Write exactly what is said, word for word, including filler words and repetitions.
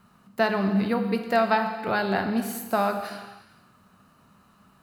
om hur jobbigt det har varit och alla misstag.